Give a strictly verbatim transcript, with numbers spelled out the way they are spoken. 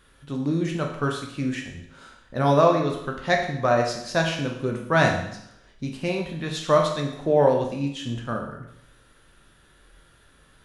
delusion of persecution, and although he was protected by a succession of good friends, he came to distrust and quarrel with each in turn.